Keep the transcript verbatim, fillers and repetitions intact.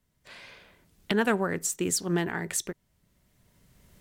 In other words, these women are experiencing